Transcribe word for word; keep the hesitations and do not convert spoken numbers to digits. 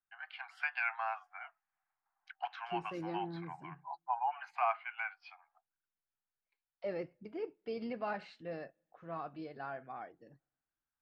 gibi kimse girmezdi. Oturma odasında oturulur. O salon misafirler için. Evet, bir de belli başlı kurabiyeler vardı.